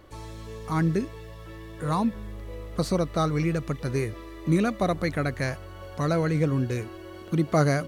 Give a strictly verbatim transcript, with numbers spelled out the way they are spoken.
ஆண்டு ராம் பிரசுரத்தால் வெளியிடப்பட்டது. நிலப்பரப்பை கடக்க பல வழிகள் உண்டு. குறிப்பாக